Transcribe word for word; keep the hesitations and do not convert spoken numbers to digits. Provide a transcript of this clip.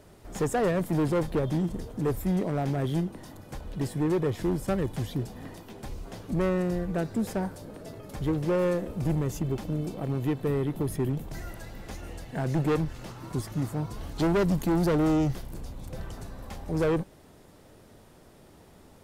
C'est ça, il y a un philosophe qui a dit, les filles ont la magie de soulever des choses sans les toucher. Mais dans tout ça, je voudrais dire merci beaucoup à mon vieux père Eric Oseri, à Dugan pour ce qu'ils font. Je voudrais dire que vous allez, vous allez